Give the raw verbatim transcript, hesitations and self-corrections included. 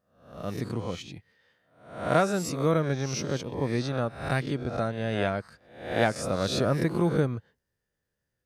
antykruchości. Razem z Igorem będziemy szukać odpowiedzi na takie pytania jak jak stawać się antykruchym,